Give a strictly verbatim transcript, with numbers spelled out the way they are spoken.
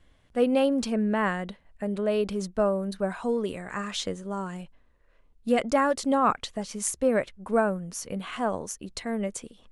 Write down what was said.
They named him mad, and laid his bones where holier ashes lie. Yet doubt not that his spirit groans in hell's eternity.